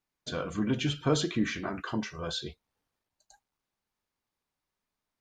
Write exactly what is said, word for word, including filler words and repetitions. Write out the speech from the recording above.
of religious persecution and controversy.